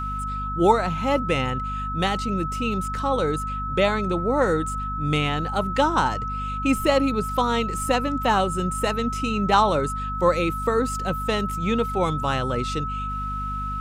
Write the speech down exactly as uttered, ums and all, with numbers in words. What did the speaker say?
wore a headband matching the team's colors bearing the words "Man of God." He said he was fined seven thousand seventeen dollars for a first offense uniform violation.